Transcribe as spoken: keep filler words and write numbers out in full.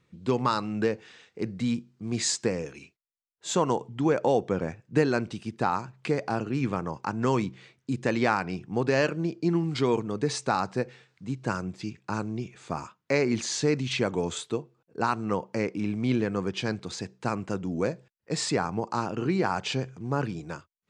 domande e di misteri. Sono due opere dell'antichità che arrivano a noi italiani moderni in un giorno d'estate di tanti anni fa. È il sedici agosto, l'anno è il millenovecentosettantadue e siamo a Riace Marina.